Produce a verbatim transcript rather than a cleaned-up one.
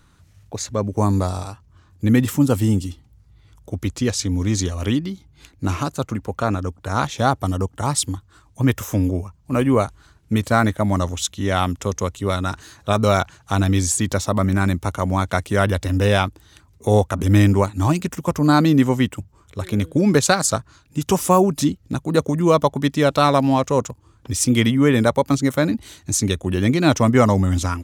kwa sababu kwamba nimejifunza vingi kupitia simulizi ya Waridi, na hata tulipokaa na Dokta Asha hapa na Dokta Asma wametufungua. Unajua mitaani kama unavyosikia mtoto akiwa na labda ana miezi sita, saba, minane mpaka mwaka akiwa hajatembea, oh kabemendwa. Na wengi tulikuwa tunaamini hivyo vitu, lakini kumbe sasa ni tofauti, na kuja kujua hapa kupitia wataalamu wa watoto. Nisingelijua ile ndapo hapa nisingefanya nini? Nisingekuja. Jengine natuambia wanaume wenzangu.